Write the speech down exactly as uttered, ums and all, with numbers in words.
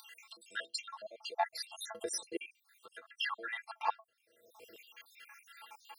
nineteen hundred to actually start the city with the majority of the population.